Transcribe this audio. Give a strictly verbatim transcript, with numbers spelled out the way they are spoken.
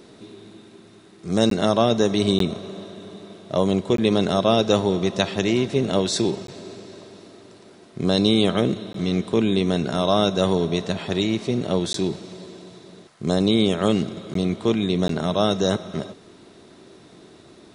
من أراد به أو من كل من أراده بتحريف أو سوء، منيع من كل من أراده بتحريف أو سوء، منيع من كل من أراد